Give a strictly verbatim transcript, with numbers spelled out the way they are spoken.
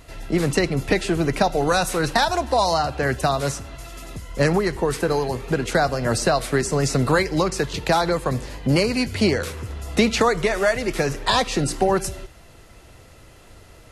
even taking pictures with a couple wrestlers, having a ball out there, Thomas. And we, of course, did a little bit of traveling ourselves recently. Some great looks at Chicago from Navy Pier. Detroit, get ready because action sports